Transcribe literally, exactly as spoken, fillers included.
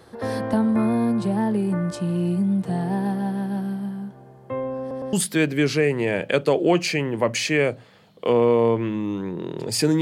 tak menjalin cinta. Отсутствие движения – это очень вообще э, синоним